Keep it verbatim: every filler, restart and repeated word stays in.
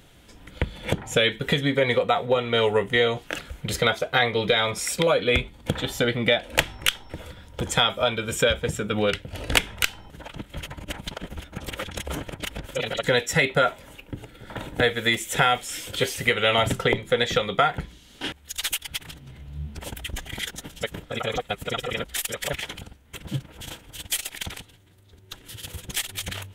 So because we've only got that one mil reveal, I'm just gonna have to angle down slightly just so we can get the tab under the surface of the wood. I'm just gonna tape up over these tabs just to give it a nice clean finish on the back.